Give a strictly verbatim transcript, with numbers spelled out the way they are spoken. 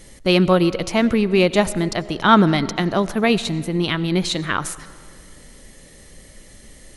They embodied a temporary readjustment of the armament and alterations in the ammunition house.